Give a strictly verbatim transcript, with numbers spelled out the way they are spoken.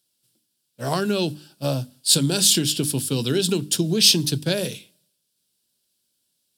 There are no uh, semesters to fulfill. There is no tuition to pay.